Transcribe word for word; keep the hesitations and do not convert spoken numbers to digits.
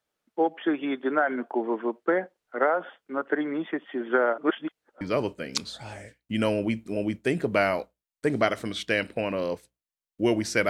обсяги і динаміку ВВП раз на три місяці за these other things. Right. You know, when we when we think about think about it from the standpoint of where we set